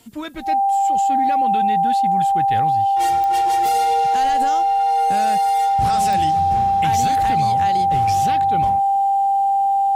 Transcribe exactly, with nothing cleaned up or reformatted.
Vous pouvez peut-être sur celui-là m'en donner deux si vous le souhaitez, allons-y. Aladdin euh... Prince Ali. Exactement. Ali, Ali, Ali. Exactement.